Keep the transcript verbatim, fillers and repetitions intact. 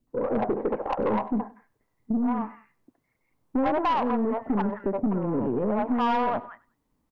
Yeah. What about when this comes to community? Like how